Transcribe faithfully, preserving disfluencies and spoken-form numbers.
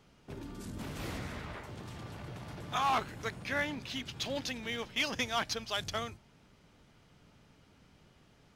Ah! The game keeps taunting me with healing items I don't...